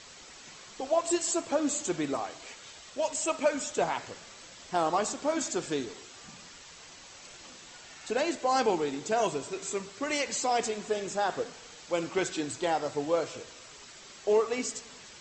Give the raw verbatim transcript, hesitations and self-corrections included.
But what's it supposed to be like? What's supposed to happen? How am I supposed to feel? Today's Bible reading tells us that some pretty exciting things happen when Christians gather for worship. Or at least